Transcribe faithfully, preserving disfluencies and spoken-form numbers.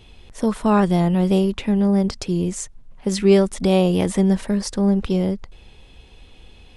So far then are they eternal entities, as real today as in the first Olympiad.